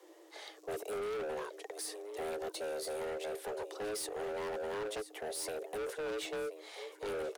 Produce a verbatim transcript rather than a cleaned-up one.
With inanimate objects, they're able to use the energy from the place or amount of an object to receive information and